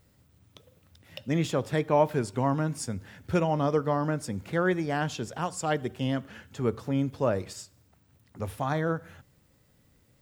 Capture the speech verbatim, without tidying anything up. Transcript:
Then he shall take off his garments and put on other garments and carry the ashes outside the camp to a clean place. The fire